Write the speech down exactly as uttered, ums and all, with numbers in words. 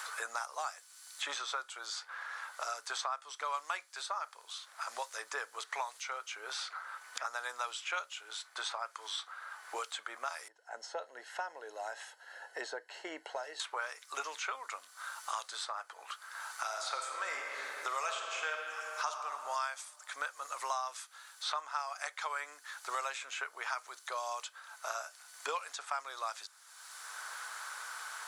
in that light. Jesus said to his uh, disciples, go and make disciples. And what they did was plant churches, and then in those churches, disciples were to be made. And certainly family life is a key place where little children are discipled. Uh, so for me, the relationship, husband and wife, the commitment of love, somehow echoing the relationship we have with God, uh, built into family life is